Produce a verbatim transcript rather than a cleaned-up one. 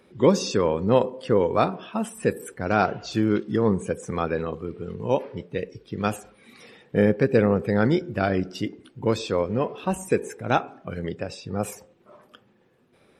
ご章の今日ははち節からじゅうよん節までの部分を見ていきます。ペテロの手紙第一、ご章のはち節からお読みいたします。